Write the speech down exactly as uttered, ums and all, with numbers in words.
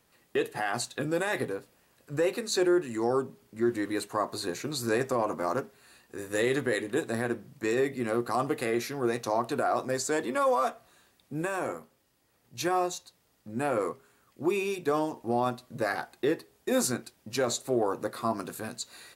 It passed in the negative. They considered your your dubious propositions. They thought about it. They debated it. They had a big, you know, convocation where they talked it out, and they said, you know what? No. Just no. We don't want that. It isn't just for the common defense.